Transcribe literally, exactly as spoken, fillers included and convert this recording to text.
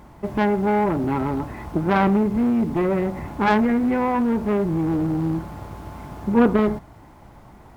Saivona, Zanizide, Ayayom, Buddha.